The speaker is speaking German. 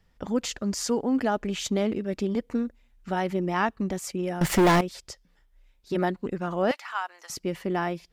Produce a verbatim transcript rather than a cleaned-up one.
rutscht uns so unglaublich schnell über die Lippen, weil wir merken, dass wir vielleicht jemanden überrollt haben, dass wir vielleicht